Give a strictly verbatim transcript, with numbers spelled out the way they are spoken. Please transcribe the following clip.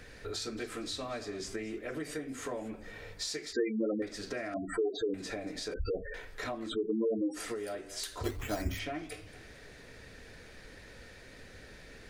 Some different sizes. The everything from sixteen millimeters down, fourteen, ten, et cetera, comes with a normal three eighths quick change shank.